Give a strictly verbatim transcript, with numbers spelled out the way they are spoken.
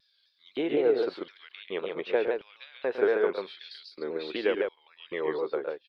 Нигерия с удовлетворением отмечает советом усилия по выполнению его задач.